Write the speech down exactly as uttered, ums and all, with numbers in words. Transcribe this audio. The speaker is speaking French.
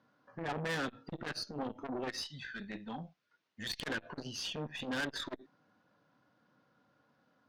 permet un déplacement progressif des dents jusqu'à la position finale souhaitée.